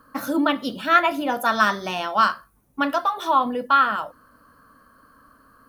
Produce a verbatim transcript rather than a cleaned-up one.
คือมันอีกห้านาทีเราจะรันแล้วอะมันก็ต้องพร้อมหรือเปล่า